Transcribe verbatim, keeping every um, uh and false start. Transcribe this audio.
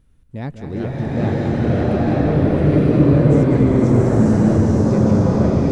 Naturally, after that,